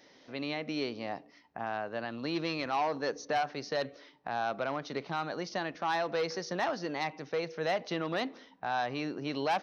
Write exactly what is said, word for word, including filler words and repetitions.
any idea yet uh, that I'm leaving and all of that stuff. He said, uh, but I want you to come at least on a trial basis. And that was an act of faith for that gentleman. Uh, he, he left